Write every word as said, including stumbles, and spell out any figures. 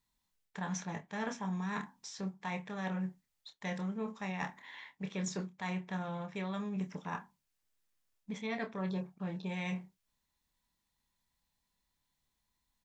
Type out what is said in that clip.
translator sama subtitler. Subtitle tuh kayak bikin subtitle film gitu, Kak. Biasanya ada project-project.